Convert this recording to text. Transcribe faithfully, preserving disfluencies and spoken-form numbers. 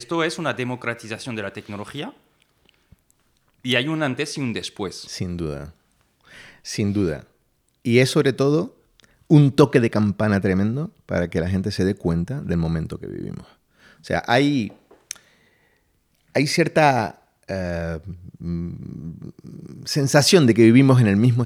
esto es una democratización de la tecnología y hay un antes y un después. Sin duda, sin duda. Y es sobre todo un toque de campana tremendo para que la gente se dé cuenta del momento que vivimos. O sea, hay, hay cierta uh, sensación de que vivimos en el mismo